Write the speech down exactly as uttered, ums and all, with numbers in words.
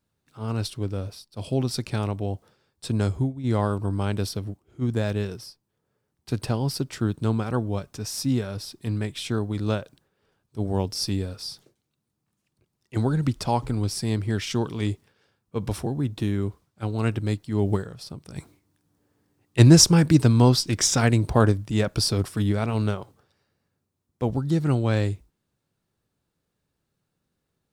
honest with us, to hold us accountable, to know who we are and remind us of who that is, to tell us the truth no matter what, to see us and make sure we let the world see us. And we're going to be talking with Sam here shortly, but before we do, I wanted to make you aware of something. And this might be the most exciting part of the episode for you, I don't know. But we're giving away